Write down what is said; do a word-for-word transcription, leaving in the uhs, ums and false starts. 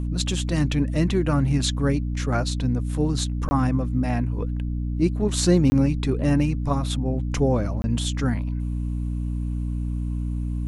Mister Stanton entered on his great trust in the fullest prime of manhood, equal seemingly to any possible toil and strain.